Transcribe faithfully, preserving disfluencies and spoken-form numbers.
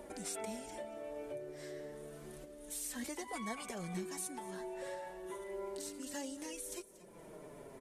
にしている。それでも涙を流すのは君がいない世界